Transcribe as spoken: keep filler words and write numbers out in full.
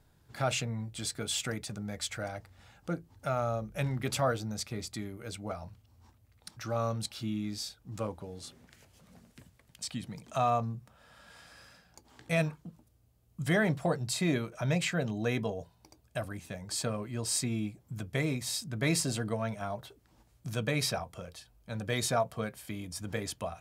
Percussion just goes straight to the mix track, but um, and guitars in this case do as well. Drums, keys, vocals. Excuse me. Um, and very important too, I make sure and label everything. So you'll see the bass, the basses are going out, the bass output, and the bass output feeds the bass bus.